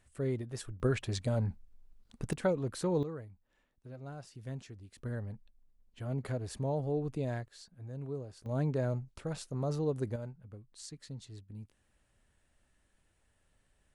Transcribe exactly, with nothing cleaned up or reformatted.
afraid that this would burst his gun. But the trout looked so alluring that at last he ventured the experiment. John cut a small hole with the axe, and then Willis, lying down, thrust the muzzle of the gun about six inches beneath